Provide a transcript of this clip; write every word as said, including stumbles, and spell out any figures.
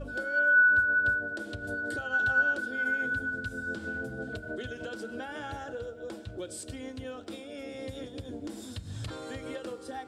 Color of him really doesn't matter what skin you're in. Big yellow taxi.